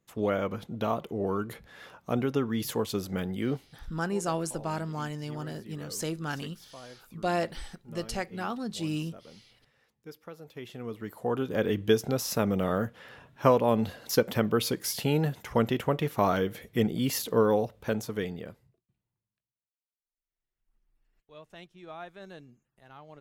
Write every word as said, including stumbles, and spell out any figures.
web dot org under the resources menu. Money's always the bottom line, and they want to, you know, save money. But the technology... This presentation was recorded at a business seminar held on September sixteenth, twenty twenty-five in East Earle, Pennsylvania. Well, thank you, Ivan, and, and I want to